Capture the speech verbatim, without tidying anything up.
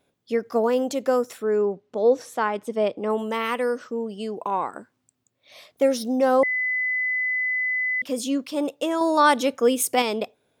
You're going to go through both sides of it no matter who you are. There's no because you can illogically spend